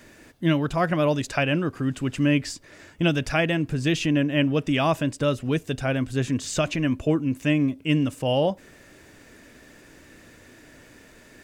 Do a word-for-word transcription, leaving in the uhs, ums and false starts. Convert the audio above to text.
You know, we're talking about all these tight end recruits, which makes, you know, the tight end position and, and what the offense does with the tight end position such an important thing in the fall.